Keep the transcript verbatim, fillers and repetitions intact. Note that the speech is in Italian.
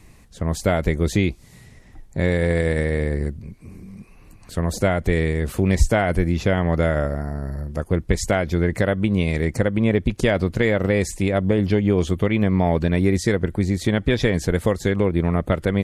sono state così eh, sono state funestate, diciamo, da, da quel pestaggio del carabiniere. Il carabiniere picchiato, tre arresti a Belgioioso, Torino e Modena. Ieri sera perquisizione a Piacenza, le forze dell'ordine in un appartamento